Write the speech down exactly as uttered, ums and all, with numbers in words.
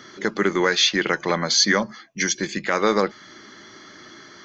que produeixi reclamació justificada del